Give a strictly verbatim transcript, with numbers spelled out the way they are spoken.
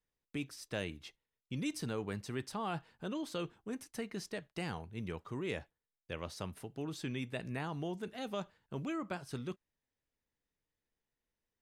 Big stage. You need to know when to retire and also when to take a step down in your career. There are some footballers who need that now more than ever, and we're about to look